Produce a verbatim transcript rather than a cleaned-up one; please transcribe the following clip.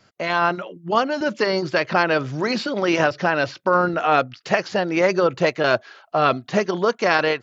And one of the things that kind of recently has kind of spurred uh, Tech San Diego to take a um, take a look at it